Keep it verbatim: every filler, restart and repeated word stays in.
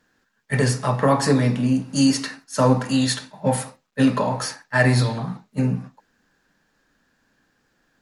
It is approximately east-southeast of Willcox, Arizona in